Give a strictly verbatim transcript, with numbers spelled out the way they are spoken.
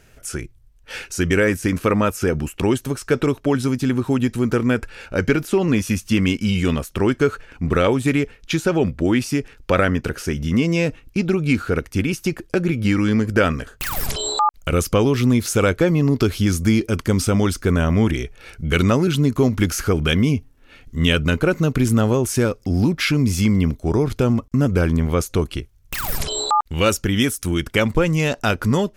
Собирается информация об устройствах, с которых пользователь выходит в интернет, операционной системе и ее настройках, браузере, часовом поясе, параметрах соединения и других характеристик агрегируемых данных. Расположенный в сорока минутах езды от Комсомольска-на-Амуре, горнолыжный комплекс Халдами неоднократно признавался лучшим зимним курортом на Дальнем Востоке. Вас приветствует компания «Окно